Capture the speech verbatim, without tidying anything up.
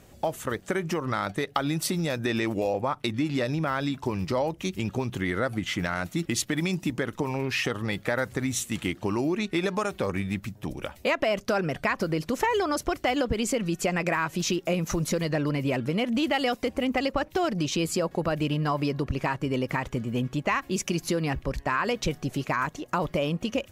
Offre tre giornate all'insegna delle uova e degli animali con giochi, incontri ravvicinati, esperimenti per conoscerne caratteristiche e colori e laboratori di pittura. È aperto al mercato del Tufello uno sportello per i servizi anagrafici. È in funzione dal lunedì al venerdì dalle otto e trenta alle quattordici e si occupa di rinnovi e duplicati delle carte d'identità, iscrizioni al portale, certificati, autentiche